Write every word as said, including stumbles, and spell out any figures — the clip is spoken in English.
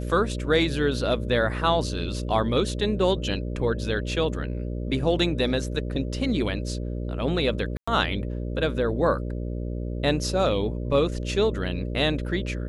First raisers of their houses are most indulgent towards their children, beholding them as the continuance not only of their kind, but of their work. And so, both children and creatures